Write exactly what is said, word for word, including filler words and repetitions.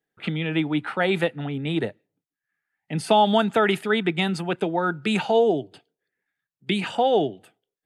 community, we crave it and we need it. And Psalm one thirty-three begins with the word behold. Behold.